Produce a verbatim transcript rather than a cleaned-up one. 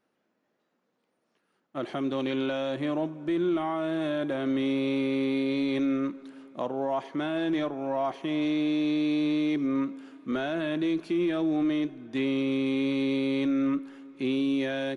الحمد لله رب العالمين الرحمن الرحيم مالك يوم الدين إياك